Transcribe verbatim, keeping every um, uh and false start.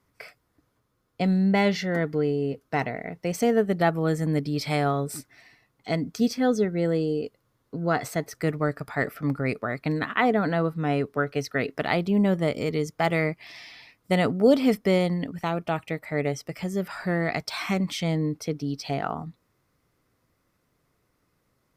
immeasurably better. They say that the devil is in the details, and details are really what sets good work apart from great work. And I don't know if my work is great, but I do know that it is better than it would have been without Doctor Curtis because of her attention to detail.